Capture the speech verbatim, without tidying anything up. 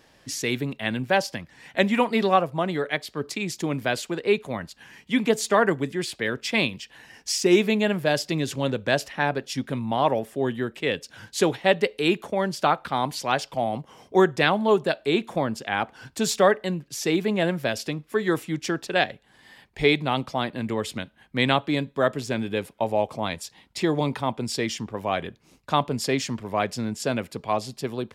saving and investing. And you don't need a lot of money or expertise to invest with Acorns. You can get started with your spare change. Saving and investing is one of the best habits you can model for your kids. So head to acorns.com slash calm or download the Acorns app to start in saving and investing for your future today. Paid non-client endorsement. May not be representative of all clients. Tier one compensation provided. Compensation provides an incentive to positively